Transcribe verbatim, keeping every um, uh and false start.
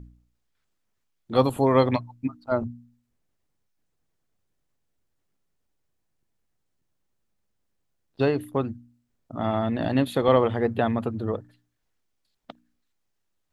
جاد اوف وور راجناروك مثلا. زي الفل. آه ن- نفسي اجرب الحاجات دي عامه دلوقتي.